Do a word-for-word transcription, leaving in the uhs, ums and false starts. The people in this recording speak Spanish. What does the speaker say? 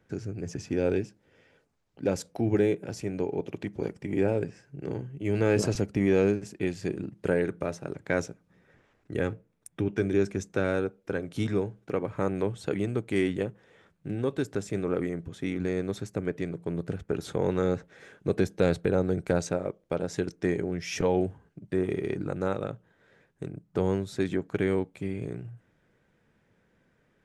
esas necesidades las cubre haciendo otro tipo de actividades, ¿no? Y una de esas actividades es el traer paz a la casa, ¿ya? Tú tendrías que estar tranquilo, trabajando, sabiendo que ella no te está haciendo la vida imposible, no se está metiendo con otras personas, no te está esperando en casa para hacerte un show de la nada. Entonces yo creo que